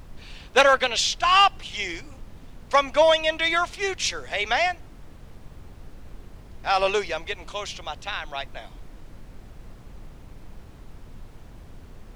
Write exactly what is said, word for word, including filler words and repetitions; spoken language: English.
that are going to stop you from going into your future. Amen? Hallelujah. I'm getting close to my time right now.